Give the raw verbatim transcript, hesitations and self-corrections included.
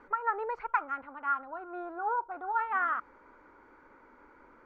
ไม่แล้วนี่ไม่ใช่แต่งงานธรรมดานะเว้ยมีลูกไปด้วยอ่ะ